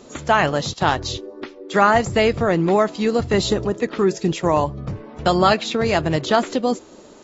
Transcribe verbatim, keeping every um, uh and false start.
stylish touch. Drive safer and more fuel efficient with the cruise control. The luxury of an adjustable